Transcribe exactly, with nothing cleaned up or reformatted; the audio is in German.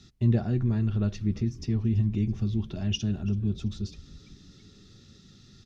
In der allgemeinen Relativitätstheorie hingegen versuchte Einstein alle Bezugssysteme